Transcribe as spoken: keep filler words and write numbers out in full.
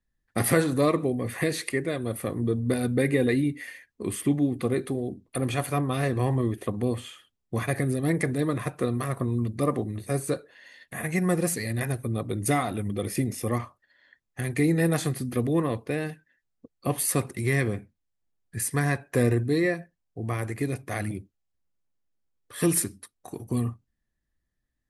ما فيهاش ضرب وما فيهاش كده، ما ف... ب- ب- باجي الاقيه اسلوبه وطريقته انا مش عارف اتعامل معاه، يبقى هو ما بيترباش. واحنا كان زمان كان دايما حتى لما احنا كنا بنتضرب وبنتهزق، احنا جايين مدرسه يعني، احنا كنا بنزعق للمدرسين الصراحه، احنا جايين هنا عشان تضربونا وبتاع. ابسط اجابه، اسمها التربيه وبعد كده التعليم. خلصت. ك- ك-